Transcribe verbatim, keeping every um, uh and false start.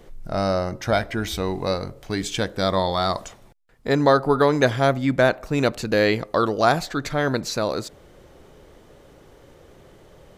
uh, tractor, so uh, please check that all out. And Mark, we're going to have you bat cleanup today. Our last retirement cell is